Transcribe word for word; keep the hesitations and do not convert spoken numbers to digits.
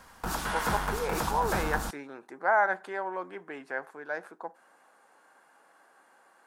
Eu copiei e colei assim, tipo, ah, aqui é o log base. Aí eu fui lá e fui copiar.